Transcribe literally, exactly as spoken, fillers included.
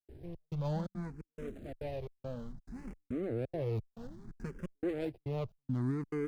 mowing magari, uh, right, so coming hiking up from the river